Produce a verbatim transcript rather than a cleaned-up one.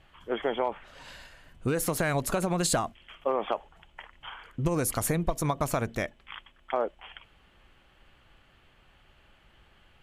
よろしくお願いします。ウエスト戦お疲れ様でした。ありがとうございました。どうですか、先発任されて。はい。